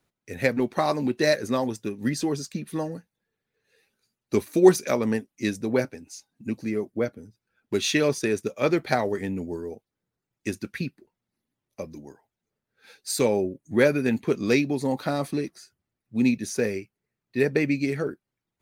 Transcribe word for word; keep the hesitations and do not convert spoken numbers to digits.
and have no problem with that as long as the resources keep flowing. The force element is the weapons, nuclear weapons. But Shell says the other power in the world is the people of the world. So rather than put labels on conflicts, we need to say, did that baby get hurt?